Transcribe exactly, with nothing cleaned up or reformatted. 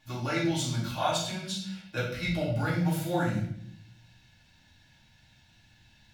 the labels and the costumes that people bring before you.